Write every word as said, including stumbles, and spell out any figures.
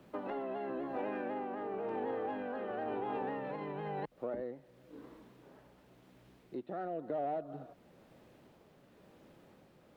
Pray. Eternal God,